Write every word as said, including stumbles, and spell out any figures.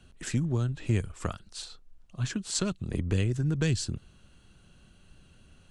If you weren't here, Franz, I should certainly bathe in the basin.